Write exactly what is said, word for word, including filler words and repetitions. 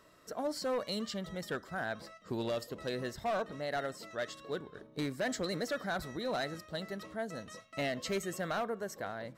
There's also ancient Mister Krabs, who loves to play his harp made out of stretched Squidward. Eventually, Mister Krabs realizes Plankton's presence, and chases him out of the sky.